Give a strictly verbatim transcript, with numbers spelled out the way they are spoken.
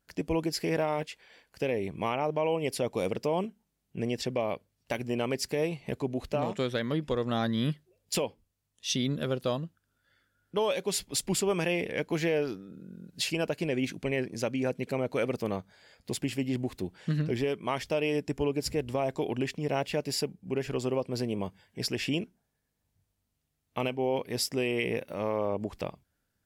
typologický hráč, který má rád balón, něco jako Everton, není třeba tak dynamický jako Buchta. No to je zajímavý porovnání. Co? Sheen, Everton? No jako způsobem hry, jakože Sheena taky nevíš úplně zabíhat někam jako Evertona. To spíš vidíš Buchtu. Mm-hmm. Takže máš tady typologické dva jako odlišní hráče a ty se budeš rozhodovat mezi nima. Jestli Sheen, anebo jestli uh, Buchta.